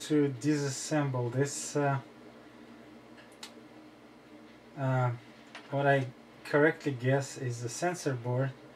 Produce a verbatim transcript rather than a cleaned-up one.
to disassemble this. Uh, uh, what I correctly guess is the sensor board